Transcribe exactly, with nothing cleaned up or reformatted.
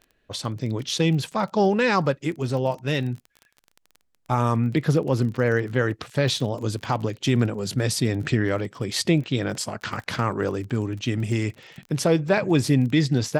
or something, which seems fuck all now, but it was a lot then. Um, because it wasn't very, very professional. It was a public gym and it was messy and periodically stinky. And it's like, I can't really build a gym here. And so that was in business. That